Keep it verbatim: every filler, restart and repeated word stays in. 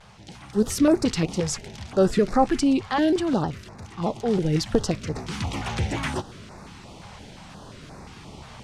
With smoke detectors, both your property and your life are always protected.